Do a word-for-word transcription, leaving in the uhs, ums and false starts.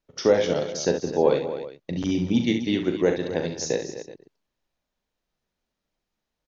"Treasure," said the boy, and he immediately regretted having said it.